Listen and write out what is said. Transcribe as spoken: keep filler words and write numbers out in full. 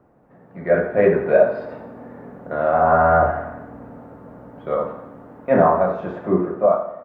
You got to pay the best. Uh, so, you know, that's just food for thought.